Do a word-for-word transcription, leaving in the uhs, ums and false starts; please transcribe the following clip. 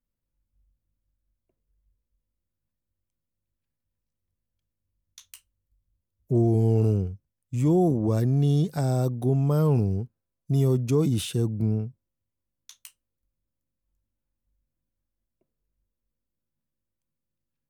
Oòrùn yóò wà ní aago márùn-ún ní ọjọ́ Ìṣẹ́gun.